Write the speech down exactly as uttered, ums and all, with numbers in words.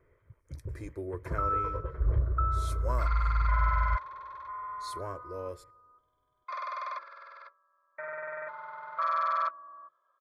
People were counting swamp. Swamp lost.